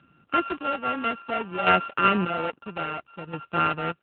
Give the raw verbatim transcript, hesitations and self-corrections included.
I suppose I must say, yes, I know it to that, said his father.